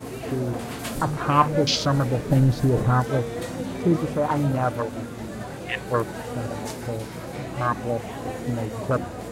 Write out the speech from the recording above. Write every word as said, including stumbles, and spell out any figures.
to accomplish some of the things he accomplished. He would say, I never went to work to accomplish, you know,